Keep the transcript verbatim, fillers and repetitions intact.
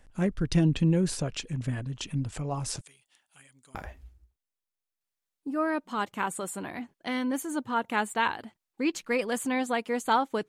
I pretend to no such advantage in the philosophy I am going. You're a podcast listener, and this is a podcast ad. Reach great listeners like yourself with